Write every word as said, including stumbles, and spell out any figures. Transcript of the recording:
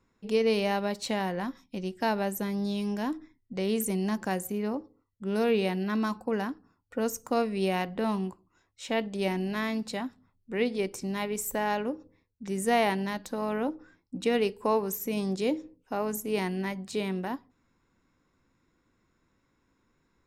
Gere y'abakyala eriko abazannyi nga Daisy Nakaziro, Gloria Namakula, Proscovia Adongo, Shadia Nancha, Bridget Nabisaalu, Desire Natoro, Jolly Kobusinje, Fauzia Najjemba,